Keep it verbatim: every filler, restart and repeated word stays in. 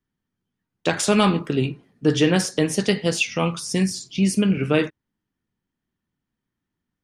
Taxonomically, the genus "Ensete" has shrunk since Cheesman revived.